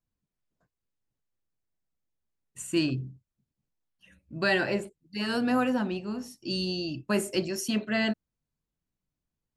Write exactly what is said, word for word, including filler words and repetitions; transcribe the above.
Sí. Bueno, es de dos mejores amigos y pues ellos siempre